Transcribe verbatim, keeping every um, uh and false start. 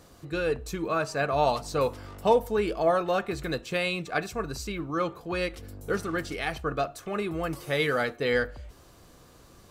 good to us at all. So hopefully our luck is going to change. I just wanted to see real quick. There's the Richie Ashburn, about twenty-one K right there.